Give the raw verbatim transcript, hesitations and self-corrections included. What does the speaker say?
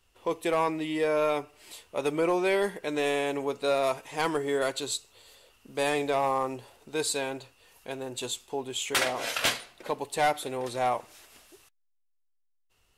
hooked it on the uh, uh, the middle there, and then with the hammer here I just banged on this end and then just pulled it straight out. A couple taps and it was out.